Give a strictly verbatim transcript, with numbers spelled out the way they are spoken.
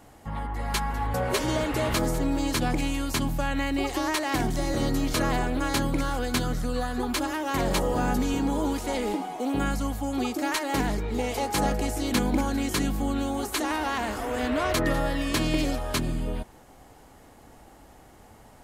We're not dolly.